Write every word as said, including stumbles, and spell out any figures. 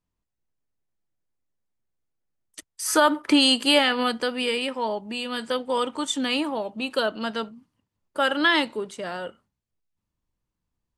सब ठीक ही है, मतलब यही हॉबी, मतलब और कुछ नहीं, हॉबी कर मतलब करना है कुछ यार।